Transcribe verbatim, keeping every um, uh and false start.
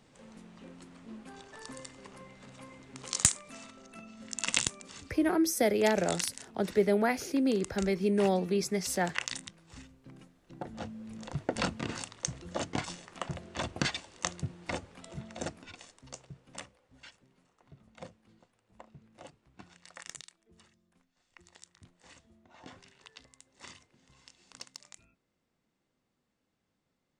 P'un o amser i aros, ond bydd yn well i mi pan fydd hi nôl fis nesa.